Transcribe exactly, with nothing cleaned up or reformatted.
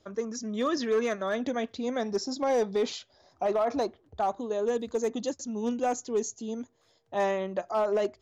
something. This Mew is really annoying to my team, and this is my wish. I got like Tapu Lele because I could just Moonblast through his team, and uh, like